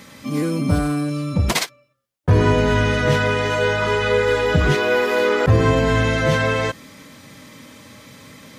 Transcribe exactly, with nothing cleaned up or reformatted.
human.